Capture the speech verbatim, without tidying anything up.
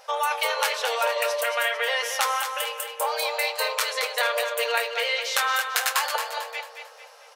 Walking light show, I just turn my wrist on. Only make the music diamonds big like Big Sean. I like the big